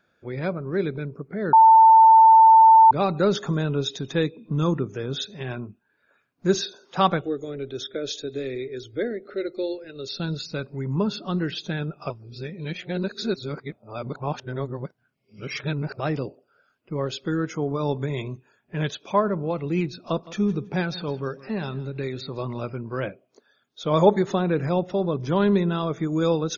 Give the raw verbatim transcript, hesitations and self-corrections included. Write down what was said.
We haven't really been prepared. God does command us to take note of this, and this topic we're going to discuss today is very critical in the sense that we must understand vital to our spiritual well-being, and it's part of what leads up to the Passover and the days of unleavened bread. So I hope you find it helpful. Well, join me now, if you will. Let's